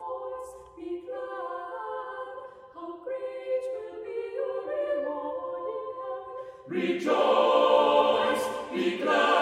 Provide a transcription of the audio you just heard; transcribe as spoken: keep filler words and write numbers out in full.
Rejoice, be glad.